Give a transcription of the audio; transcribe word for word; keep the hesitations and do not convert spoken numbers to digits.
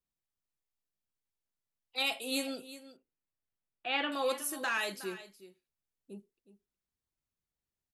É, e era uma outra cidade.